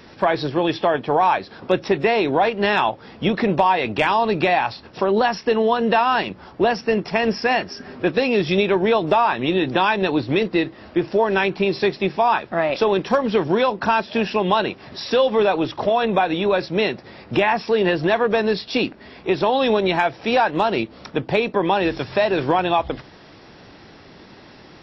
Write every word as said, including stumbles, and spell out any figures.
Prices really started to rise. But today, right now, you can buy a gallon of gas for less than one dime, less than ten cents. The thing is, you need a real dime. You need a dime that was minted before nineteen sixty-five. Right. So in terms of real constitutional money, silver that was coined by the U S Mint, gasoline has never been this cheap. It's only when you have fiat money, the paper money that the Fed is running off the